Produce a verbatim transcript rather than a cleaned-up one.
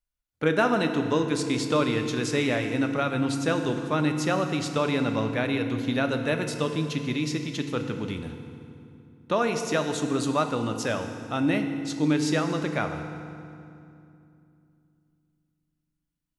Предаването «Българска история чрез Ей Ай» е направено с цел да обхване цялата история на България до хиляда деветстотин четиридесет и четвърта година. То е изцяло с образователна цел, а не с комерциална такава.